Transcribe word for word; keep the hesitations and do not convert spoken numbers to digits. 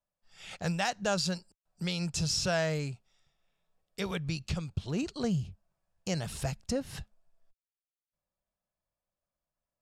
And that doesn't mean to say it would be completely ineffective.